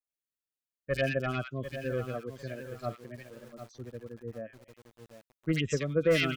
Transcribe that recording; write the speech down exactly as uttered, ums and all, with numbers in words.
per renderla un attimo più veloce la questione, perché altrimenti dovremmo discutere pure dei tempi. Quindi secondo te non